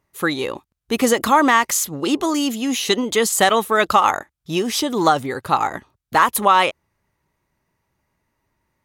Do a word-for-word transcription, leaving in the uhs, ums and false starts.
for you. Because at CarMax, we believe you shouldn't just settle for a car. You should love your car. That's why